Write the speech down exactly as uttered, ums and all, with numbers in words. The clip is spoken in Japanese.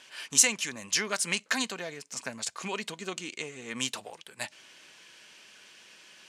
にせんきゅうねんじゅうがつみっかに取り上げて使いました曇り時々、えー、ミートボールというね